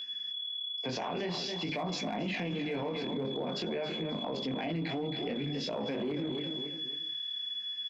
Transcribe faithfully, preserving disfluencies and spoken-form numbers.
Das alles, die ganzen Einschränkungen, die er hat, über Bord zu werfen, aus dem einen Grund, er will das auch erleben,